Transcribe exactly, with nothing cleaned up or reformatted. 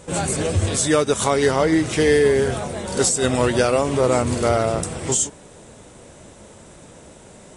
زیاده خواهی هایی که استعمارگران دارن و